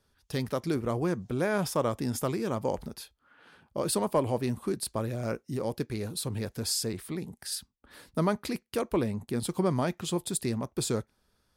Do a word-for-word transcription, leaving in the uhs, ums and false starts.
tänkt att lura webbläsare att installera vapnet? Ja, i sådana fall har vi en skyddsbarriär i A T P som heter Safe Links. När man klickar på länken så kommer Microsofts system att besöka